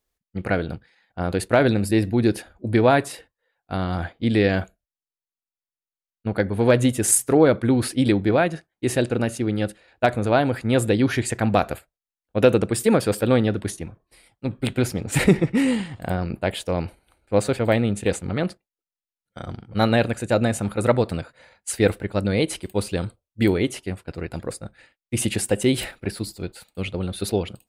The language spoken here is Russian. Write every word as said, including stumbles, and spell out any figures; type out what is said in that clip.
неправильным. А, то есть правильным здесь будет убивать а, или, ну, как бы выводить из строя плюс или убивать, если альтернативы нет, так называемых не сдающихся комбатов. Вот это допустимо, все остальное недопустимо. Ну, плюс-минус. Так что философия войны – интересный момент. Она, наверное, кстати, одна из самых разработанных сфер в прикладной этике после биоэтики, в которой там просто тысячи статей присутствует, тоже довольно все сложно.